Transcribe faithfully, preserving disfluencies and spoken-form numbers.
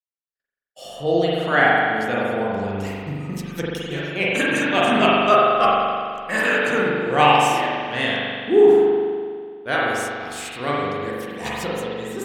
Holy crap, was that a horrible ending to the game. Ross, man, woo, that was a struggle to get through that.